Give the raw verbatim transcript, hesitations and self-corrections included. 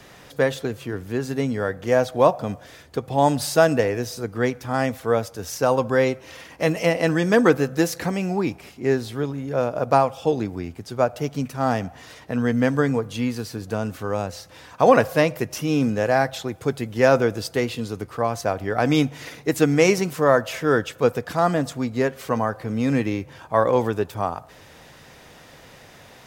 Especially if you're visiting, you're our guest, welcome to Palm Sunday. This is a great time for us to celebrate. And, and, and remember that this coming week is really uh, about Holy Week. It's about taking time and remembering what Jesus has done for us. I want to thank the team that actually put together the Stations of the Cross out here. I mean, it's amazing for our church, but the comments we get from our community are over the top.